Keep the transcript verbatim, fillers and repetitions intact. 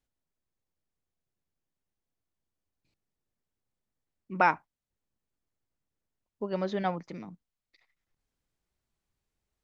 Va, juguemos una última.